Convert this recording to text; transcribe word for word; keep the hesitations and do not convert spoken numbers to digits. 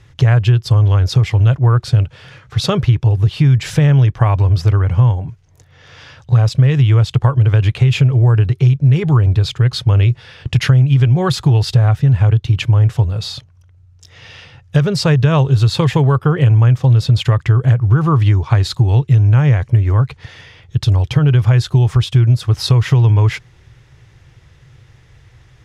gadgets, online social networks, and, for some people, the huge family problems that are at home. Last May, the U S Department of Education awarded eight neighboring districts money to train even more school staff in how to teach mindfulness. Evan Seidel is a social worker and mindfulness instructor at Riverview High School in Nyack, New York. It's an alternative high school for students with social, emotional,